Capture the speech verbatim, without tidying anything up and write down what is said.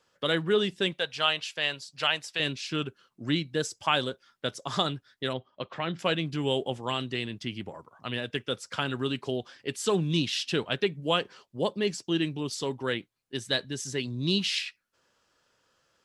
But I really think that Giants fans, Giants fans should read this pilot that's on, you know, a crime-fighting duo of Ron Dayne and Tiki Barber. I mean, I think that's kind of really cool. It's so niche too. I think what what makes Bleeding Blue so great is that this is a niche